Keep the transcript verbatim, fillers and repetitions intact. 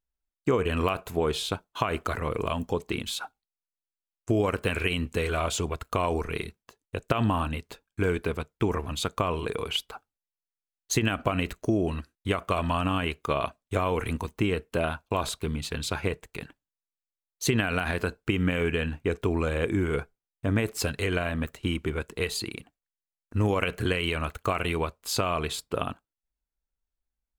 joiden latvoissa haikaroilla on kotinsa. Vuorten rinteillä asuvat kauriit ja tamaanit löytävät turvansa kallioista. Sinä panit kuun jakamaan aikaa ja aurinko tietää laskemisensa hetken. Sinä lähetät pimeyden ja tulee yö ja metsän eläimet hiipivät esiin. Nuoret leijonat karjuvat saalistaan.